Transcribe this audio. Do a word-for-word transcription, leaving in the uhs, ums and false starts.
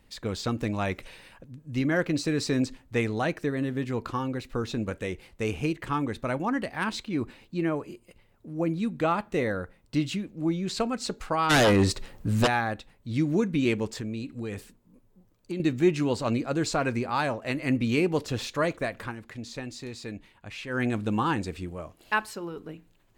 It goes something like, the American citizens, they like their individual congressperson, but they, they hate Congress. But I wanted to ask you, you know, when you got there, did you were you somewhat surprised that you would be able to meet with individuals on the other side of the aisle and, and be able to strike that kind of consensus and a sharing of the minds, if you will? Absolutely.